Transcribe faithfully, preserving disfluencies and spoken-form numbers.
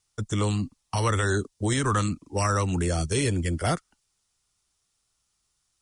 அவர்கள் உயிருடன் வாழ முடியாது என்கின்றார்.